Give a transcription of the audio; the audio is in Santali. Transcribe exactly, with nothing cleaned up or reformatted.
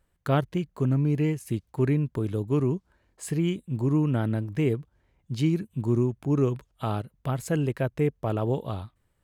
ᱠᱟᱨᱛᱤᱠ ᱠᱩᱱᱟᱹᱢᱤ ᱨᱮ ᱥᱤᱠᱷ ᱠᱚᱨᱮᱱ ᱯᱳᱭᱞᱳ ᱜᱩᱨᱩ ᱥᱨᱤ ᱜᱩᱨᱩ ᱱᱟᱱᱚᱠ ᱫᱮᱵᱽ ᱡᱤᱨ ᱜᱩᱨᱩ ᱯᱩᱨᱚᱵᱽ ᱟᱨ ᱯᱟᱨᱥᱟᱞ ᱞᱮᱠᱟᱛᱮ ᱯᱟᱞᱟᱣᱚᱜᱼᱟ ᱾